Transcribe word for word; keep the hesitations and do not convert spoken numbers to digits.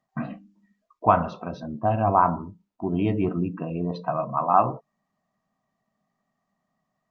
Quan es presentara l'amo, podria dir-li que ell estava malalt?